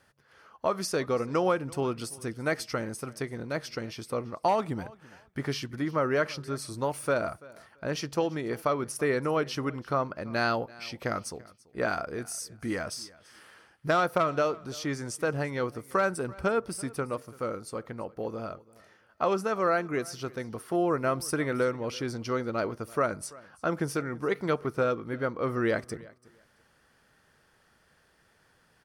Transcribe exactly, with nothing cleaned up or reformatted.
Obviously, I got annoyed and told her just to take the next train. Instead of taking the next train, she started an argument because she believed my reaction to this was not fair. And then she told me if I would stay annoyed, she wouldn't come, and now she cancelled. Yeah, it's B S. Now I found out that she is instead hanging out with her friends and purposely turned off her phone so I cannot bother her. I was never angry at such a thing before, and now I'm sitting alone while she is enjoying the night with her friends. I'm considering breaking up with her, but maybe I'm overreacting.